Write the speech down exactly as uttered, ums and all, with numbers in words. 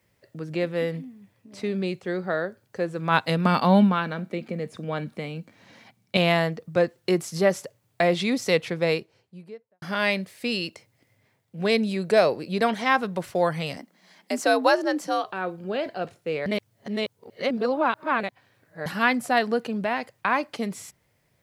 was given yeah. to me through her, because in my, in my own mind, I'm thinking it's one thing. And, but it's just, as you said, Trevay, you get the hind feet when you go. You don't have it beforehand. And so it wasn't until I went up there, and then, and then hindsight looking back, I can see